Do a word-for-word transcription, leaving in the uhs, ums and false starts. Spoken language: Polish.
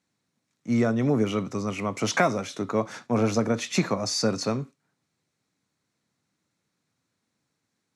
I ja nie mówię, żeby to znaczy, że ma przeszkadzać, tylko możesz zagrać cicho, a z sercem.